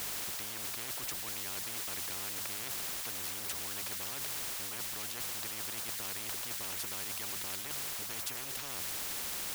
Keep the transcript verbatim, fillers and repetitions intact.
Team के कुछ बुनियादी अरकान के तंजीम छोड़ने के बाद मैं प्रोजेक्ट डिलीवरी की तारीख की पासदारी के मुतालिक बेचैन था।